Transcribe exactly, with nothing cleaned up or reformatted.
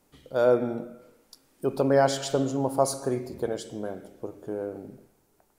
Um, eu também acho que estamos numa fase crítica neste momento, porque